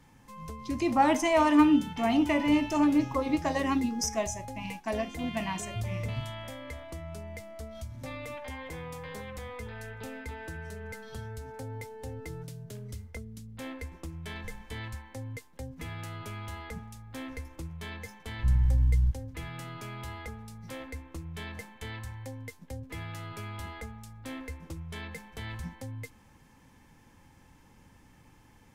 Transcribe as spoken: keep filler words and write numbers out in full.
क्योंकि बर्ड्स है और हम ड्राइंग कर रहे हैं तो हमें कोई भी कलर हम यूज़ कर सकते हैं, कलरफुल बना सकते हैं।